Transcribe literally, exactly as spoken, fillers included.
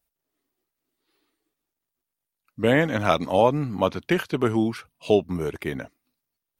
Bern en harren âlden moatte tichter by hús holpen wurde kinne.